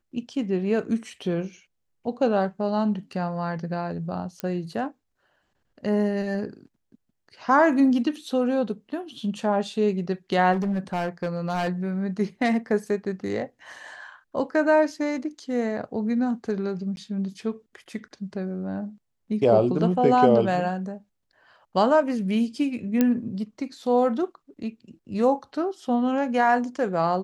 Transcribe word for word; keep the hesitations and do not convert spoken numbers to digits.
ikidir ya üçtür. O kadar falan dükkan vardı galiba sayacağım. Ee, Her gün gidip soruyorduk biliyor musun? Çarşıya gidip geldi mi Tarkan'ın albümü diye, kaseti diye. O kadar şeydi ki o günü hatırladım şimdi. Çok küçüktüm tabii ben. Geldi İlkokulda mi peki falandım albüm? herhalde. Valla biz bir iki gün gittik sorduk. İlk- Yoktu. Sonra geldi tabii